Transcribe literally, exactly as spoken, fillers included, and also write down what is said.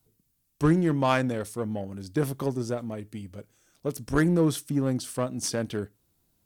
bring your mind there for a moment, as difficult as that might be. But let's bring those feelings front and center